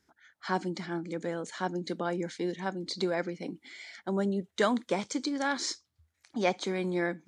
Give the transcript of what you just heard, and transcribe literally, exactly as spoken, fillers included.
having to handle your bills, having to buy your food, having to do everything. And when you don't get to do that, yet you're in your